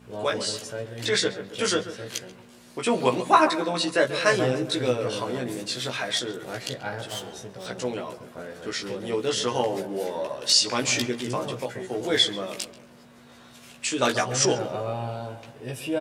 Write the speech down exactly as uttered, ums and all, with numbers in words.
关系。这是就是，我觉得文化这个东西在攀岩这个行业里面，其实还是就是很重要的。就是有的时候我喜欢去一个地方，就包括我为什么去到阳朔。